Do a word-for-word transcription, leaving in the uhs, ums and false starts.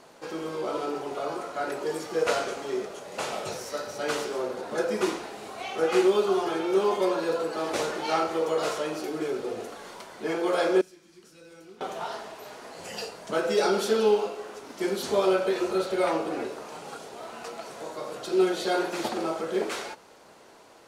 అని అనుకుంటాం, కానీ తెలిస్తే దానికి సైన్స్ ప్రతిదీ ప్రతిరోజు మనం ఎన్నో పనులు చేస్తుంటాం, ప్రతి దాంట్లో కూడా సైన్స్ ఇమిడి ఉంటుంది. నేను కూడా ఎంఎస్సీ ఫిజిక్స్ చదివాను. ప్రతి అంశము తెలుసుకోవాలంటే ఇంట్రెస్ట్గా ఉంటుంది. ఒక చిన్న విషయాన్ని తీసుకున్నప్పటికీ